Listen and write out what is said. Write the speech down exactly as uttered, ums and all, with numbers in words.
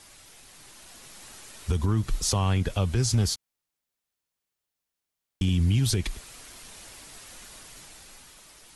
The group signed a business music